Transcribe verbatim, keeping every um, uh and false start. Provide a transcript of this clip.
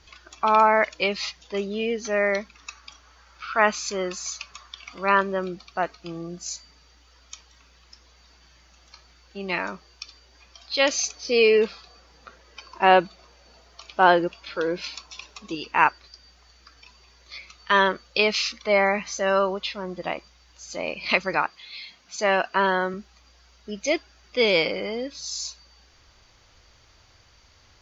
are if the user presses random buttons, you know, just to uh, bug-proof the app. Um, if there, so which one did I say? I forgot. So um, we did this.